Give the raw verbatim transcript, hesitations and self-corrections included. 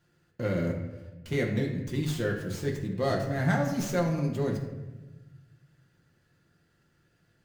Uh, Cam Newton t-shirt for sixty bucks. Man, how's he selling them joints?